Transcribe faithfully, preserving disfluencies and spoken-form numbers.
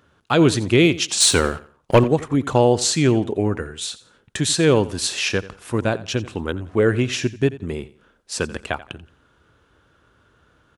I was engaged, sir, on what we call sealed orders, to sail this ship for that gentleman where he should bid me, said the captain.